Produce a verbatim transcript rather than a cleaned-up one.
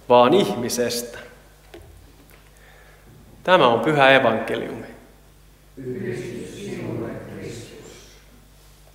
vaan ihmisestä. Tämä on pyhä evankeliumi.